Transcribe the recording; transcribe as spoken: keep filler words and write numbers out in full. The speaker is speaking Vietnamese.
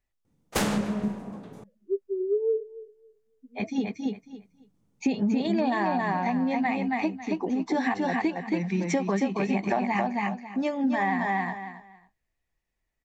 Thế thì, thế thì, chị nghĩ là thanh niên này thích thì cũng chưa hẳn là thích, bởi vì chưa có gì thể hiện rõ ràng. Nhưng mà